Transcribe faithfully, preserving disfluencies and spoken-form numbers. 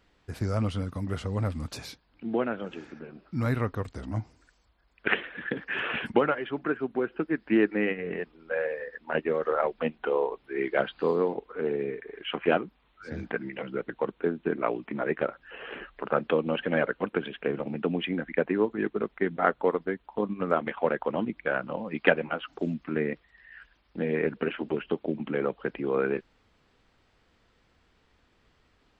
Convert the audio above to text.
de Ciudadanos en el Congreso. Buenas noches. Buenas noches. No hay recortes, ¿no? Bueno, es un presupuesto que tiene el eh, mayor aumento de gasto eh, social sí. en términos de recortes de la última década. Por tanto, no es que no haya recortes, es que hay un aumento muy significativo que yo creo que va acorde con la mejora económica, ¿no? Y que además cumple, eh, el presupuesto cumple el objetivo de